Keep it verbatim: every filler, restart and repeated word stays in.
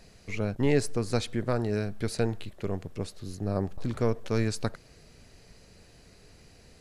że nie jest to zaśpiewanie piosenki, którą po prostu znam, tylko to jest tak